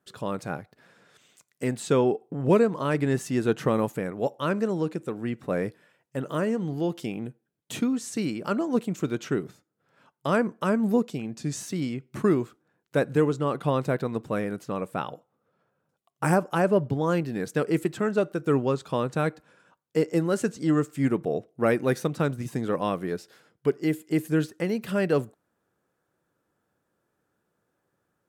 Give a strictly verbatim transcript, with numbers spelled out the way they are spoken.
contact. And so what am I going to see as a Toronto fan? Well, I'm going to look at the replay, and I am looking to see, I'm not looking for the truth. I'm I'm looking to see proof that there was not contact on the play and it's not a foul. I have I have a blindness. Now, if it turns out that there was contact, it, unless it's irrefutable, right? Like sometimes these things are obvious. But if if there's any kind of